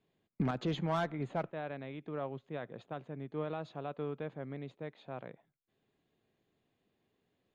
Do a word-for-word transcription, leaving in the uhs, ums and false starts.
Matxismoak gizartearen egitura guztiak estaltzen dituela salatu dute feministek sarri.